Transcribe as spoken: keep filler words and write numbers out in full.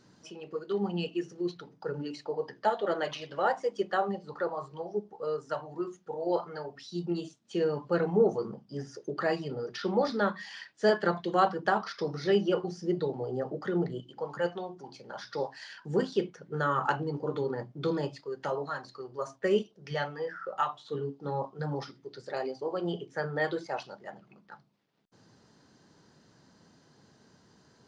офіційні повідомлення із виступу кремлівського диктатора на джі двадцять, і там він, зокрема, знову заговорив про необхідність перемовин із Україною. Чи можна це трактувати так, що вже є усвідомлення у Кремлі і конкретно у Путіна, що вихід на адмінкордони Донецької та Луганської областей для них абсолютно не можуть бути зреалізовані, і це недосяжна для них мета?